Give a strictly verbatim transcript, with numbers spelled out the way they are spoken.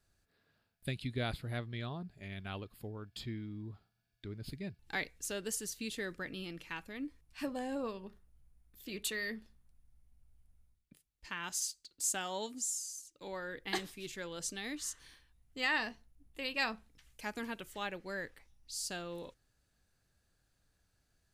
Thank you guys for having me on, and I look forward to doing this again. All right, so this is future Brittany and Catherine. Hello, future past selves or and future listeners. Yeah, there you go. Catherine had to fly to work, so